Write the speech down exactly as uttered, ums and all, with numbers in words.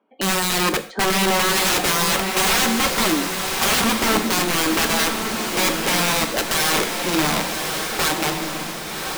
and to learn more about all different, all different programs that are listed about, you know,